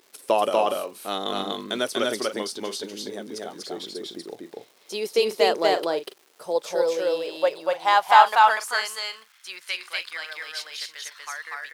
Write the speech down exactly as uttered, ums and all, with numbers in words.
thought, thought of. Um, um, and that's what, and I, that's think what I think is most interesting, having these conversations, conversations with people. Do you think, do you think that, that, like, culturally, when you, when you have found, found a person, person, do you think, like, your relationship is harder